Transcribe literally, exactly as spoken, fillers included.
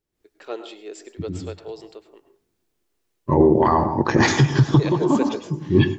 Kanji. Es gibt über zweitausend davon. Oh, wow, okay. Ja, das ist